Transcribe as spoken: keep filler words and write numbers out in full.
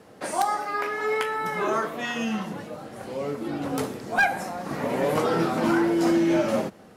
Barfy! Barfy! What? Barfy!